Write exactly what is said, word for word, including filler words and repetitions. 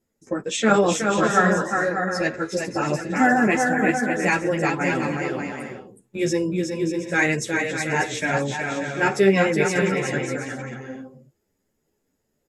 For the show, I'll show her. So I purchased a bottle from her, and I started, started dabbling on my own, my own, using using using guidance for the show, not doing anything.